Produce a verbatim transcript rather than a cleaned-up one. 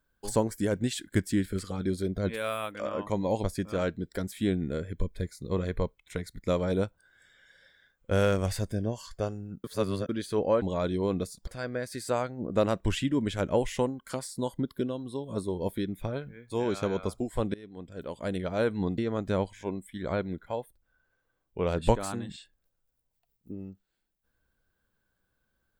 Songs, die halt nicht gezielt fürs Radio sind, halt ja, genau. äh, kommen auch, passiert ja. ja halt mit ganz vielen äh, Hip-Hop-Texten oder Hip-Hop-Tracks mittlerweile. Äh, was hat der noch? Dann, also würde ich so all im Radio und das parteimäßig sagen. Dann hat Bushido mich halt auch schon krass noch mitgenommen, so, also auf jeden Fall. Okay. So, ja, ich habe ja. auch das Buch von dem und halt auch einige Alben und jemand, der auch schon viel Alben gekauft. Oder halt ich Boxen. Gar nicht. Hm.